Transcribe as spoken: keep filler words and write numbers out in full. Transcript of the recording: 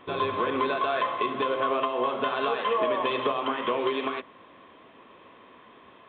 When will I die? Is there heaven or was that a lie? Let me say so I might, don't really mind.